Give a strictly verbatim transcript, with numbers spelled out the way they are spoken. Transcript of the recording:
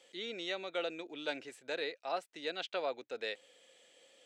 ಈ ನಿಯಮಗಳನ್ನು ಉಲ್ಲಂಘಿಸಿದರೆ ಆಸ್ತಿಯ ನಷ್ಟವಾಗುತ್ತದೆ.